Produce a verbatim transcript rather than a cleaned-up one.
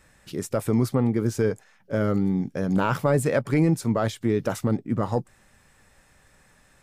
ist. Dafür muss man gewisse ähm, Nachweise erbringen, zum Beispiel, dass man überhaupt